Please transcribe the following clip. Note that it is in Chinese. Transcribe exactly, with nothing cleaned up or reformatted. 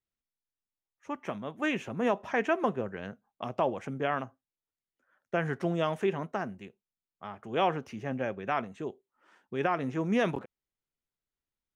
说怎么为什么要派这么个人啊到我身边呢？但是中央非常淡定啊，主要是体现在伟大领袖，伟大领袖面不改